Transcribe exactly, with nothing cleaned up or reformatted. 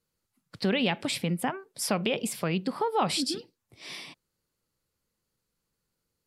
który ja poświęcam sobie i swojej duchowości. Mhm.